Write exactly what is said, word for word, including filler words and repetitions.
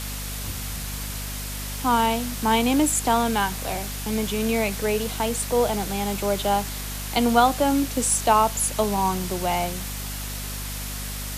Hi, my name is Stella Mackler. I'm a junior at Grady High School in Atlanta, Georgia, and welcome to Stops Along the Way.